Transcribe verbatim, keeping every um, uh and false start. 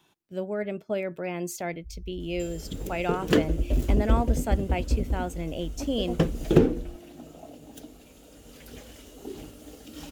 the word employer brand started to be used quite often. And then all of a sudden by two thousand eighteen,